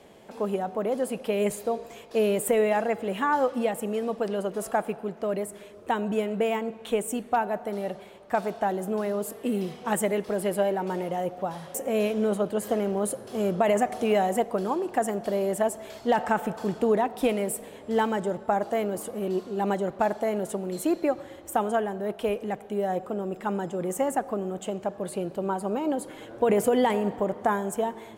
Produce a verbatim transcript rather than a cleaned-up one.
acogida por ellos y que esto eh, se vea reflejado y asimismo pues los otros caficultores también vean que sí paga tener cafetales nuevos y hacer el proceso de la manera adecuada. Eh, nosotros tenemos eh, varias actividades económicas, entre esas la caficultura, quien es la mayor parte de nuestro, el, la mayor parte de nuestro municipio. Estamos hablando de que la actividad económica mayor es esa, con un ochenta por ciento más o menos, por eso la importancia